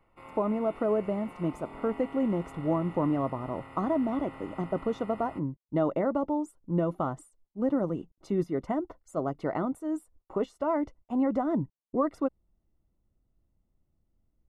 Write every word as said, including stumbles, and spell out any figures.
Formula Pro Advanced makes a perfectly mixed warm formula bottle automatically at the push of a button. No air bubbles, no fuss. Literally, choose your temp, select your ounces, push start, and you're done. Works with